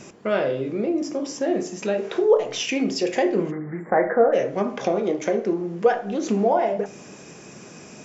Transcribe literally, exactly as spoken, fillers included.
Right, it makes no sense. It's like two extremes. You're trying to recycle at one point and trying to what use more at